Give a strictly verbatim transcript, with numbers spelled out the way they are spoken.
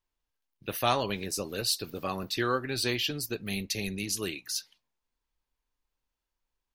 The following is a list of the volunteer organizations that maintain these leagues.